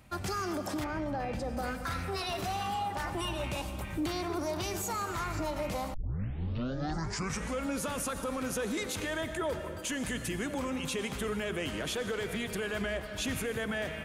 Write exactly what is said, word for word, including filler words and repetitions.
Atan bu kumanda acaba? Ah nerede, bak nerede? Bir bulabilsem ah nerede? Çocuklarınızdan saklamanıza hiç gerek yok. Çünkü T V Bunun içerik türüne ve yaşa göre filtreleme, şifreleme,